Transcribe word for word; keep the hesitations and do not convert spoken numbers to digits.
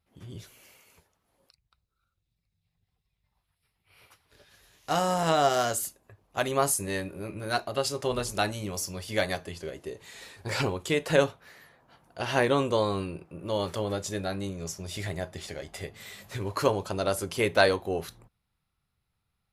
ああ、すありますね。な、な私の友達何人にもその被害に遭ってる人がいて。だからもう携帯を、はい、ロンドンの友達で何人のその被害に遭ってる人がいて。で、僕はもう必ず携帯をこう、